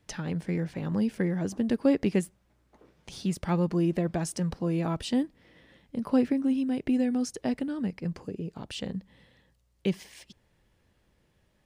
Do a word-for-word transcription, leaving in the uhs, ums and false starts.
time for your family, for your husband to quit, because he's probably their best employee option. And quite frankly, he might be their most economic employee option. If